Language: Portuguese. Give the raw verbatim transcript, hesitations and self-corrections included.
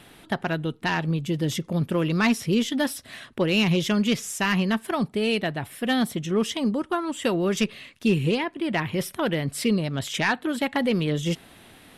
para adotar medidas de controle mais rígidas, porém a região de Sarre, na fronteira da França e de Luxemburgo, anunciou hoje que reabrirá restaurantes, cinemas, teatros e academias de